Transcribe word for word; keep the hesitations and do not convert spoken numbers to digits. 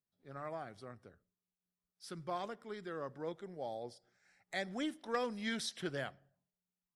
in our lives, aren't there? Symbolically, there are broken walls, and we've grown used to them.